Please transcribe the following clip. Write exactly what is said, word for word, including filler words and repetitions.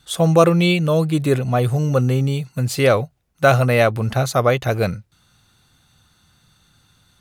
सम्बारूनि न गिदिर माइहुं मोननैनि मोनसेयाव दाहोनाया बुन्था साबाय थागोन।